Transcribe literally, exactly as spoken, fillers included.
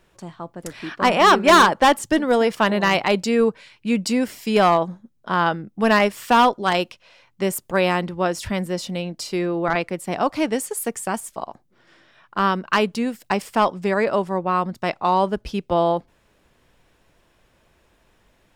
to help other people? I am. Yeah. Really- that's been really fun. Cool. And I, I do, you do feel, um, when I felt like this brand was transitioning to where I could say, okay, this is successful. Um, I do, I felt very overwhelmed by all the people